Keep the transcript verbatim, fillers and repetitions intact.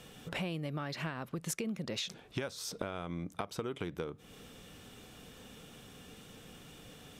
pain they might have with the skin condition. Yes, um, absolutely. The